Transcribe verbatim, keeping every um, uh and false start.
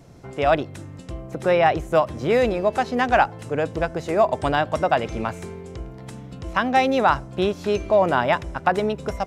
ており、机や椅子を自由に動かしながらグループ学習を行うことができます。さんがいには ピーシー コーナーやアカデミックサ